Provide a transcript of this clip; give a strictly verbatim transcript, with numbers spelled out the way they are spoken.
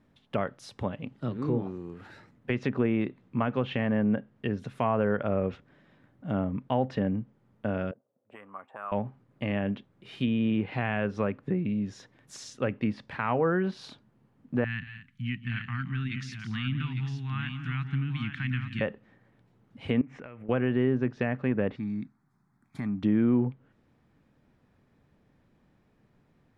starts playing. Oh, cool. Ooh. Basically, Michael Shannon is the father of um, Alton, uh, Jane Martell, and he has like these like these powers that you that aren't really explained a whole lot throughout the movie. You kind of get hints of what it is exactly that he can do.